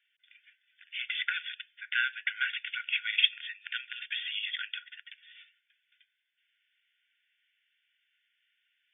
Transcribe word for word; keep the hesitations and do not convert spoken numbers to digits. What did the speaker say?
She discovered that there were dramatic fluctuations in the number of procedures conducted.